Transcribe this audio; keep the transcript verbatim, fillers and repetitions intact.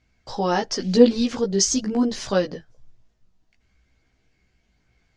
Croate, deux livres de Sigmund Freud.